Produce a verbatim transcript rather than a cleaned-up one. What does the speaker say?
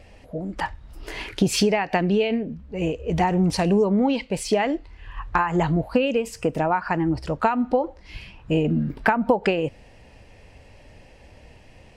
junta. Quisiera también eh, dar un saludo muy especial a las mujeres que trabajan en nuestro campo, eh, campo que